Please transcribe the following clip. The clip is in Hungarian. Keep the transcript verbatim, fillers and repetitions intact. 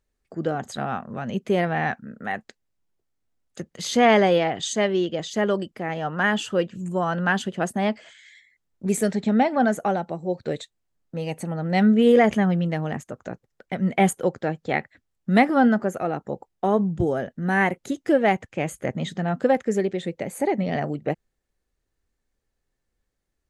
kudarcra van ítélve, mert se eleje, se vége, se logikája máshogy van, máshogy használják. Viszont, hogyha megvan az alap a Hochdeutsch, még egyszer mondom, nem véletlen, hogy mindenhol ezt, oktat, ezt oktatják. Megvannak az alapok, abból már kikövetkeztetni, és utána a következő lépés, hogy te szeretnél-e úgy be